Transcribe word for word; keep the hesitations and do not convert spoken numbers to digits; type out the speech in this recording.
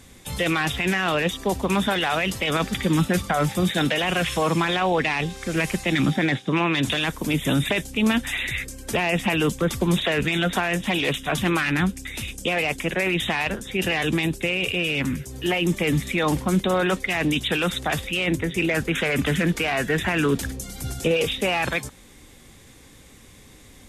demás senadores poco hemos hablado del tema porque hemos estado en función de la reforma laboral, que es la que tenemos en este momento en la Comisión Séptima. La de Salud, pues como ustedes bien lo saben, salió esta semana y habría que revisar si realmente eh, la intención con todo lo que han dicho los pacientes y las diferentes entidades de salud eh, se ha reconocido